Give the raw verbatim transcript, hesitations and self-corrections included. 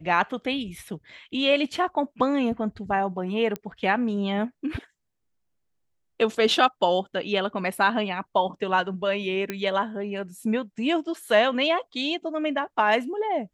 Gato tem isso. E ele te acompanha quando tu vai ao banheiro, porque a minha, eu fecho a porta e ela começa a arranhar a porta, eu lá do banheiro, e ela arranhando assim, meu Deus do céu, nem aqui tu não me dá paz, mulher.